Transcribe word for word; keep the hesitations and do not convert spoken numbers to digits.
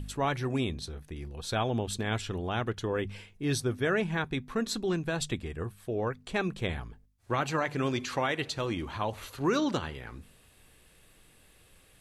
Roger Wiens of the Los Alamos National Laboratory is the very happy principal investigator for ChemCam. Roger, I can only try to tell you how thrilled I am